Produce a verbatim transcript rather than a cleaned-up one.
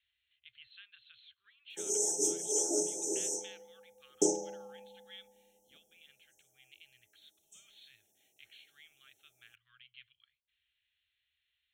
If you send us a screenshot of your five-star review at Matt HardyPod on Twitter or Instagram, you'll be entered to win in an exclusive Extreme Life of Matt Hardy giveaway.